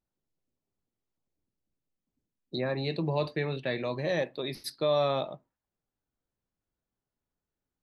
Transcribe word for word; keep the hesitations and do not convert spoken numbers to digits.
यार ये तो बहुत फेमस डायलॉग है, तो इसका